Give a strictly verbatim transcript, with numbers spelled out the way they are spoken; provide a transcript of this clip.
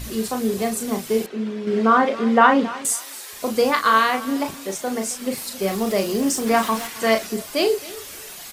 i familien som heter Lunar Light. Og det er den letteste og mest luftige modellen som de har hatt hittil.